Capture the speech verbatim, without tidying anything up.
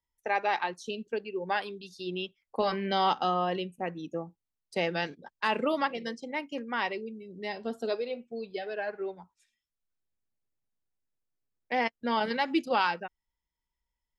strada al centro di Roma in bikini con uh, l'infradito. Cioè, a Roma che non c'è neanche il mare, quindi posso capire in Puglia, però a Roma. Eh, no, non è abituata.